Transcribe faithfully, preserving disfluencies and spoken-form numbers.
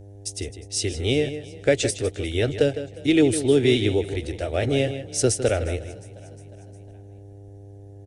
сильнее качество клиента или условия его кредитования со стороны